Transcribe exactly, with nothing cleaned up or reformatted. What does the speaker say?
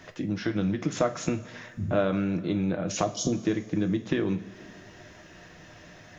im schönen Mittelsachsen, ähm, in Sachsen direkt in der Mitte und